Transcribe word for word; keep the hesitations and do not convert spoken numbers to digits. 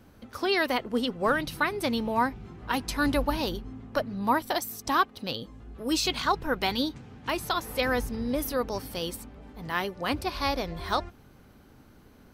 Clear that we weren't friends anymore. I turned away, but Martha stopped me. We should help her, Benny. I saw Sarah's miserable face, and I went ahead and helped